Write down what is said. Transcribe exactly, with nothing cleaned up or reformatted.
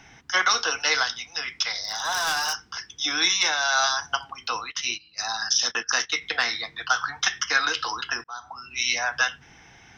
Các đối tượng đây là những người trẻ dưới uh, năm mươi tuổi thì uh, sẽ được uh, chích cái này, và người ta khuyến khích cái lứa tuổi từ ba mươi uh, đến